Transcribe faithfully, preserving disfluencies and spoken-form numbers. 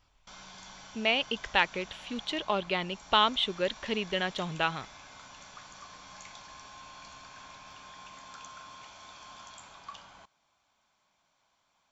ਮੈਂ ਇੱਕ packet future organic palm sugar ਖ਼ਰੀਦਣਾ ਚਾਹੁੰਦਾ ਹਾਂ।